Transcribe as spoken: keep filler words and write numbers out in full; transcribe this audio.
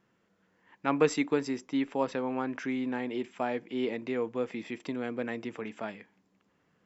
number sequence is T four seven one three nine eight five A and date of birth is fifteen November nineteen forty five